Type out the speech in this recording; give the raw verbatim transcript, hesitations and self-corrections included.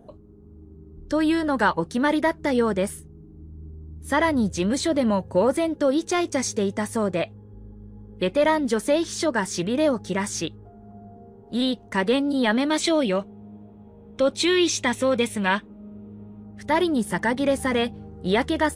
というのがお決まりだったようです。さらに事務所でも公然とイチャイチャしていたそうで、ベテラン女性秘書がしびれを切らし、いい加減にやめましょうよ、と注意したそうですが、二人に逆ギレされ、嫌気が